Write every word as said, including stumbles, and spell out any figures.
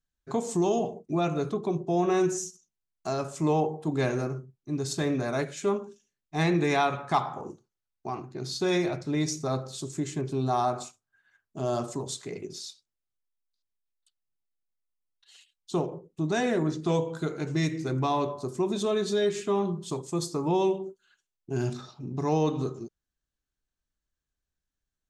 flow where the two components uh, flow together in the same direction and they are coupled. One can say at least at sufficiently large uh, flow scales. So today I will talk a bit about the flow visualization. So first of all, uh, broad